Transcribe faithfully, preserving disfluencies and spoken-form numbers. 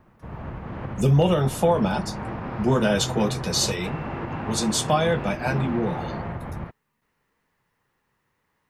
The modern format, Bourda is quoted as saying, was inspired by Andy Warhol.